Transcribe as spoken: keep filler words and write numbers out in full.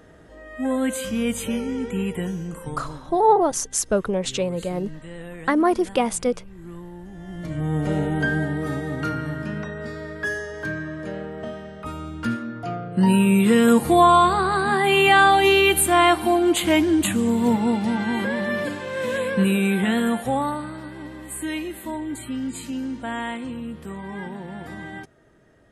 Of course, spoke Nurse Jane again. I might have guessed it.